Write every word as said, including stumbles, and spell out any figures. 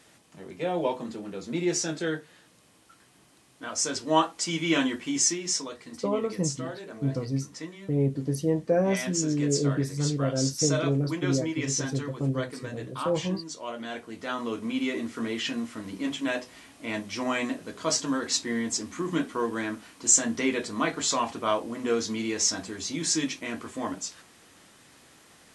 There we go. Welcome to Windows Media Center. Now it says want T V on your P C. Select continue to get started. I'm going to hit continue. Eh, tú te sientas and it says get started. Express. Set up Windows Media Center with recommended options. Automatically download media information from the internet and join the Customer Experience Improvement Program to send data to Microsoft about Windows Media Center's usage and performance.